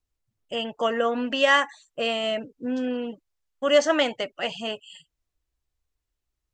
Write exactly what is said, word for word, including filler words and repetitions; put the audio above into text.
En Colombia, eh, mm, curiosamente, pues eh,